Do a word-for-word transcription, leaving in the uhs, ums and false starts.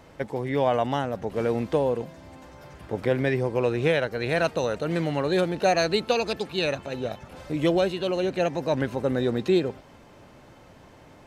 Me cogió a la mala porque le es un toro, porque él me dijo que lo dijera, que dijera todo esto. Él mismo me lo dijo en mi cara, di todo lo que tú quieras para allá. Y yo voy a decir todo lo que yo quiera porque a mí fue que él me dio mi tiro.